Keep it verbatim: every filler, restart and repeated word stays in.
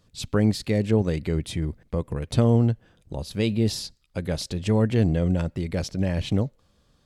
spring schedule, they go to Boca Raton, Las Vegas, Augusta, Georgia. No, not the Augusta National.